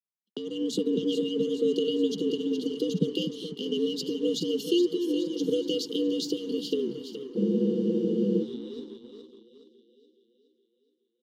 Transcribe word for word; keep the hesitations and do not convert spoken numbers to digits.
Ahora no sé compañeros Álvaro Cuauhtémoc nos contará más datos porque además Carlos hay cinco nuevos brotes en nuestra región.